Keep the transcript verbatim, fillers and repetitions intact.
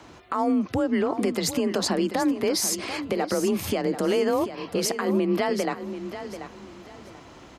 a un pueblo de trescientos habitantes de la provincia de Toledo, es Almendral de la